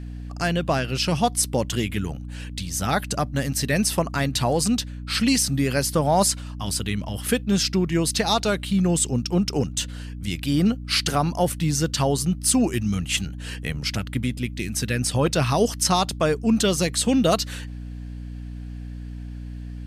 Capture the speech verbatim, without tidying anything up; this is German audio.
Eine bayerische Hotspot-Regelung. Die sagt, ab einer Inzidenz von tausend schließen die Restaurants, außerdem auch Fitnessstudios, Theater, Kinos und, und, und. Wir gehen stramm auf diese tausend zu in München. Im Stadtgebiet liegt die Inzidenz heute hauchzart bei unter sechshundert.